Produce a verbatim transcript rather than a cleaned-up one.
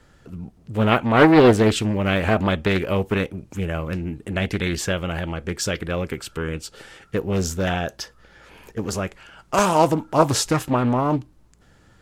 When I my realization when I had my big opening, you know, in, in nineteen eighty-seven, I had my big psychedelic experience. It was that, it was like, oh, all the all the stuff my mom